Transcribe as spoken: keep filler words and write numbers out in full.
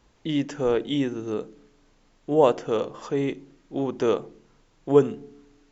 eat is what he would win